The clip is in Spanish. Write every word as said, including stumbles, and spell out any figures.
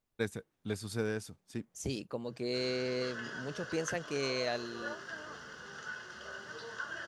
Le, se- le sucede eso, sí. Sí, como que muchos piensan que al,